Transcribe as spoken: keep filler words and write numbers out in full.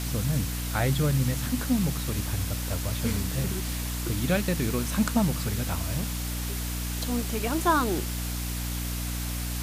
저는 아이조아님의 상큼한 목소리 반갑다고 하셨는데 그 일할 때도 이런 상큼한 목소리가 나와요? 저는 되게 항상